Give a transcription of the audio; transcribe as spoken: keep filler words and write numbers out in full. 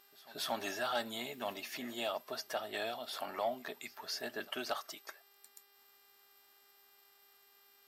Ce sont des araignées dont les filières postérieures sont longues et possèdent deux articles.